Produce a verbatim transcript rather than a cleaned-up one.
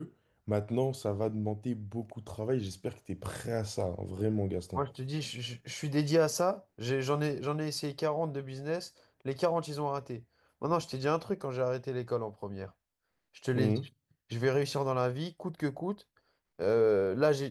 Maintenant, ça va demander beaucoup de travail. J'espère que tu es prêt à ça, hein, vraiment, Gaston. Moi, je te dis, je, je- je suis dédié à ça. J'ai- J'en ai, j'en ai essayé quarante de business. Les quarante ils ont raté. Maintenant, je t'ai dit un truc quand j'ai arrêté l'école en première. Je te l'ai dit. Mhm. Je vais réussir dans la vie, coûte que coûte. Euh, là, j'ai